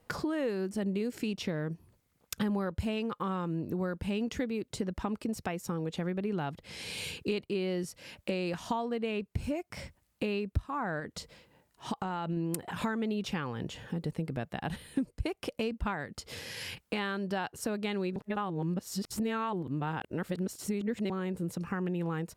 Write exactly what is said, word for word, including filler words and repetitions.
includes a new feature. And we're paying um we're paying tribute to the pumpkin spice song, which everybody loved. It is a holiday pick a part um, harmony challenge. I had to think about that. Pick a part. And uh, so again, we get all lines and some harmony lines.